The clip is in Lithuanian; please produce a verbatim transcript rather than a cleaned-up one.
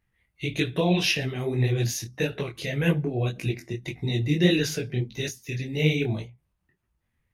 Iki tol šiame universiteto kieme buvo atlikti tik nedidelės apimties tyrinėjimai.